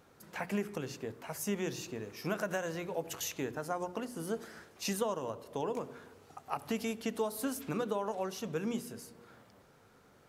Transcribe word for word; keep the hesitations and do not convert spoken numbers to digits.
taklif qilish kerak, tavsiya berish kerak. Shunaqa darajaga olib chiqish kerak. Tasavvur qiling, sizni chiza og'riyapti, to'g'rimi? Aptekaga ketyapsiz, nima dori olishni bilmaysiz.